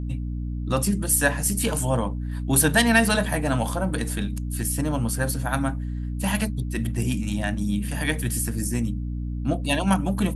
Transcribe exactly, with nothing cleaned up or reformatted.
لطيف بس حسيت فيه افوره. وصدقني انا عايز اقول لك حاجه، انا مؤخرا بقيت في ال- في السينما المصريه بصفه عامه في حاجات بت- بتضايقني، يعني في حاجات بتستفزني. ممكن يعني هم ممكن